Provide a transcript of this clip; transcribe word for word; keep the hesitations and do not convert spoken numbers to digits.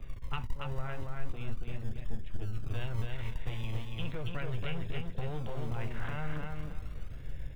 After a line, please engage with them. Eco-friendly games take hold on my hand.